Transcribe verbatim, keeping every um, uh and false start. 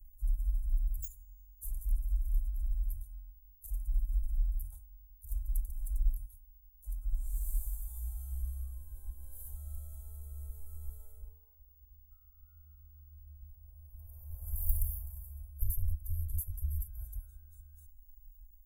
ऐसा लगता है जैसे कल की बात है।